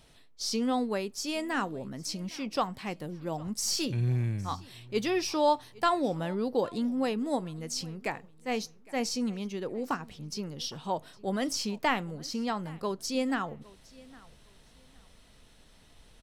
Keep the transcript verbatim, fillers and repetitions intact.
形容为接纳我们情绪状态的容器、嗯啊、也就是说当我们如果因为莫名的情感在在心里面觉得无法平静的时候，我们期待母亲要能够接纳我们